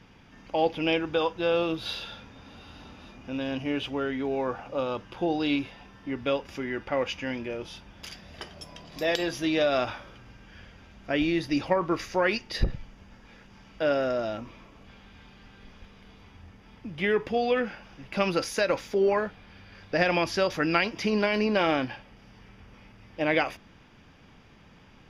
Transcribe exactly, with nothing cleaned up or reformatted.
alternator belt goes, and then here's where your uh, pulley, your belt for your power steering goes. That is the uh, I use the Harbor Freight uh, gear puller. It comes a set of four. They had them on sale for nineteen ninety-nine, and I got